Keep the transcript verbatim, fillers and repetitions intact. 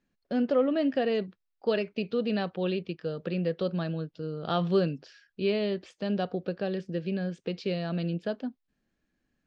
Într-o lume în care corectitudinea politică prinde tot mai mult uh, avânt, e stand-up-ul pe cale să devină specie amenințată?